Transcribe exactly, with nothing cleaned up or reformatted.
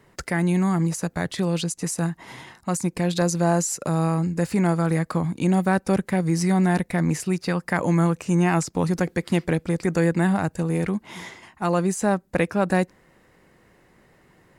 tkaninu a mne sa páčilo, že ste sa vlastne každá z vás uh, definovali ako inovátorka, vizionárka, mysliteľka, umelkyňa a spolu to tak pekne preplietli do jedného ateliéru. Ale vy sa prekladáte